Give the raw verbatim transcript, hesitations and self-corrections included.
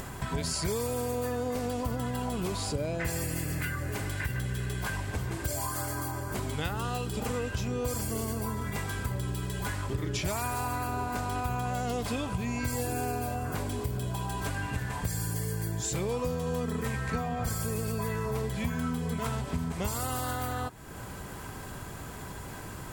nessuno sei. Un altro giorno bruciato via, solo il ricordo di una mano.